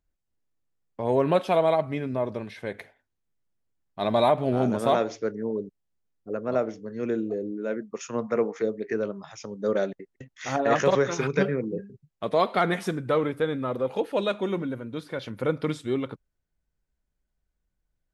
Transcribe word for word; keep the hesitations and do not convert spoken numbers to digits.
هو الماتش على ملعب مين النهارده؟ انا مش فاكر. على ملعبهم هم، على ملعب صح؟ اسبانيول. على ملعب اسبانيول اللي اللي لعيبه برشلونه اتضربوا فيه قبل كده لما حسموا الدوري عليه. هيخافوا اتوقع يحسبوه تاني ولا ايه؟ اتوقع نحسم الدوري تاني النهارده. الخوف والله كله من ليفاندوسكي، عشان فران توريس بيقول لك